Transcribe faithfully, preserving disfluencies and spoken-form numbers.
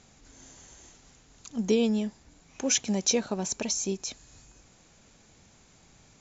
дени пушкина чехова спросить